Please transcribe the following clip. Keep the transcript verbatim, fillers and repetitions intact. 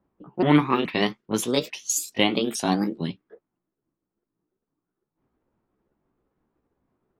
The horn honker was left standing silently.